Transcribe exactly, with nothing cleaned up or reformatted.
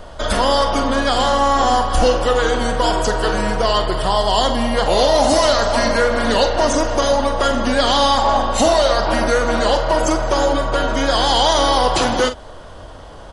ਫੋਕਰੇ ਬਸ ਕਲੀ ਦਾ ਦਿਖਾਵਾ ਨਹੀਂ ਹੋ ਹੋਇਆ ਕਿ ਜੇ ਨਹੀਂ ਆਪਸ ਤਾਉਨ ਟੰਗਿਆ ਹੋਇਆ ਕਿ ਜੇ ਨਹੀਂ ਆਪਸ ਤਾਉਨ ਟੰਗਿਆ ਪਿੰਡ